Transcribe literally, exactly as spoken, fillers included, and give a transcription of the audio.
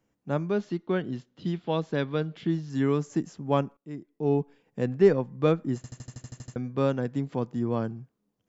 number sequence is T four seven three zero six one eight O and date of birth is December nineteen forty one